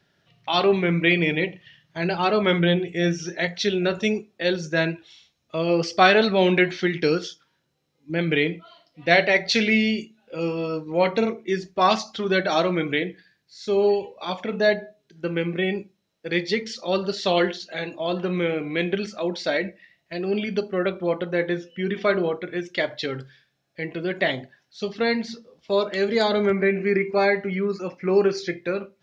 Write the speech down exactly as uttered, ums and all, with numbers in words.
R O membrane in it, and R O membrane is actually nothing else than a spiral bounded filters membrane that actually uh, water is passed through that R O membrane. So after that the membrane rejects all the salts and all the minerals outside, and only the product water, that is purified water, is captured into the tank. So friends, for every R O membrane we require to use a flow restrictor.